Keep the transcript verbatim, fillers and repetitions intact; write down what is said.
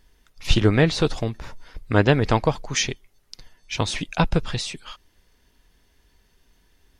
Philomèle se trompe, madame est encore couchée. J'en suis à peu près sûr.